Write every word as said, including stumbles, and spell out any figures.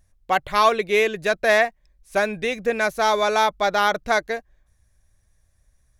पठाओल गेल जतय संदिग्ध नशावला पदार्थक